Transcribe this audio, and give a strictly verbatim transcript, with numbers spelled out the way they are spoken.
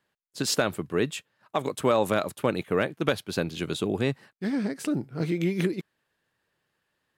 to Stamford Bridge. I've got twelve out of twenty correct, the best percentage of us all here. Yeah, excellent. Okay, you, you,